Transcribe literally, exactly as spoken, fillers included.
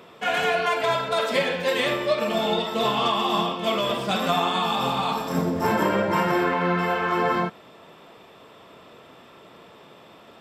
La gatta cerca nel cornuto con lo satà.